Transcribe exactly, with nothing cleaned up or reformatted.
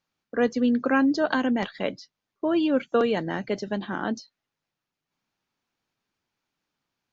Rydw i'n gwrando ar y merched. Pwy yw'r ddwy yna gyda fy nhad?